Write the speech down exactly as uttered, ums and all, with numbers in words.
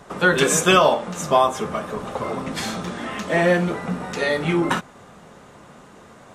thirteen. It's still sponsored by Coca-Cola. And and you